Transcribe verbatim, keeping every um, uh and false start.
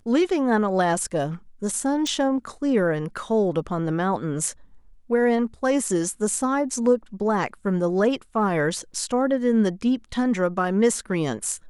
Leaving Unalaska, the sun shone clear and cold upon the mountains, where in places the sides looked black from the late fires started in the deep tundra by miscreants.